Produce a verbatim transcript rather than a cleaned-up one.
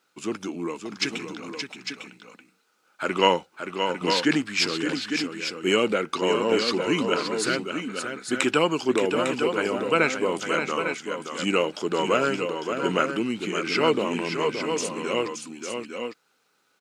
بزرگ او را کوچکی. هرگاه هرگاه مشکلی پیش آید و یا در کارها شبهه‌ای بررسد به کتاب خداوند و پیامبرش بازگردان، زیرا خداوند به مردمی که ارشاد آنان را راست می‌داشت